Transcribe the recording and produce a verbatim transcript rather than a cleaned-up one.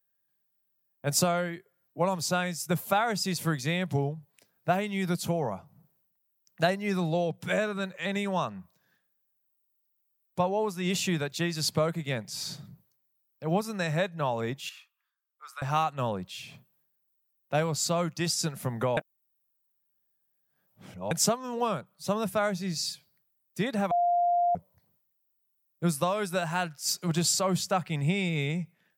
And so what I'm saying is the Pharisees, for example, they knew the Torah. They knew the law better than anyone. But what was the issue that Jesus spoke against? It wasn't their head knowledge, it was their heart knowledge. They were so distant from God. And some of them weren't. Some of the Pharisees did have a It was those that had were just so stuck in here